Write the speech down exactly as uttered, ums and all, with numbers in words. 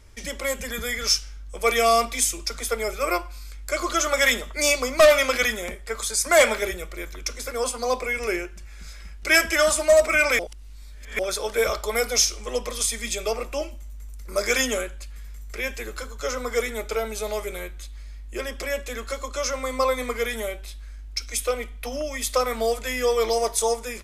И ти пријатели да играш варијанти су, чакај стани овде, добро? Како каже Магарињо? Нема и мали Магарињо, како се смее Магарињо, пријатели. Чакај стани, ово сме мало прелет. Пријатели, ово сме мало прелет. Овде, ако не знаеш, врло брзо си виден, добро ту? Магарињо, ет. Пријателju, како каже Магарињо, треба ми за новина, ет. Јели, пријателju, како каже мој малени Магарињо, ет. Чакај, стани ту и станем овде и овој ловац овде и